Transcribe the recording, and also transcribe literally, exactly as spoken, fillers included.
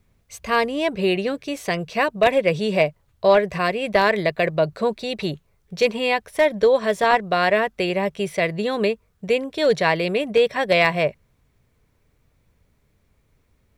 स्थानीय भेड़ियों की संख्या बढ़ रही है और धारीदार लकड़बग्घों की भी, जिन्हें अक्सर दो हजार बारह तेरह की सर्दियों में दिन के उजाले में देखा गया है।